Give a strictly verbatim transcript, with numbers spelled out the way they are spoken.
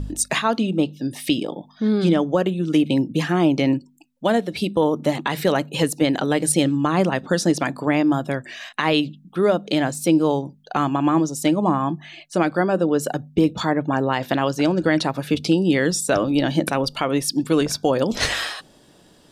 How do you make them feel? Mm. You know, what are you leaving behind? And one of the people that I feel like has been a legacy in my life personally is my grandmother. I grew up in a single, um, my mom was a single mom. So my grandmother was a big part of my life. And I was the only grandchild for fifteen years. So, you know, hence I was probably really spoiled.